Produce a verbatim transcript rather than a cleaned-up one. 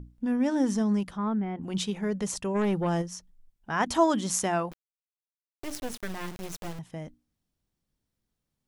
Marilla's only comment when she heard the story was, "I told you so." This was for Matthew's benefit.